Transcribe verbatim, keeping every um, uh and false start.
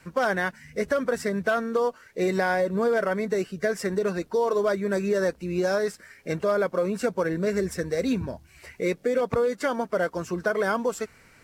Campana están presentando eh, la nueva herramienta digital Senderos de Córdoba y una guía de actividades en toda la provincia por el mes del senderismo. Eh, pero aprovechamos para consultarle a ambos